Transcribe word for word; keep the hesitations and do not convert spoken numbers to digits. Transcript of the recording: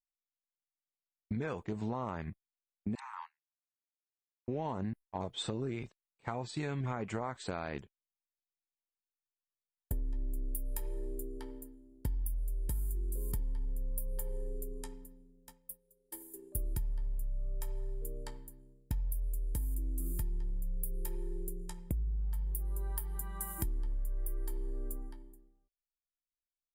Milk of lime. Noun. one. Obsolete. Calcium hydroxide.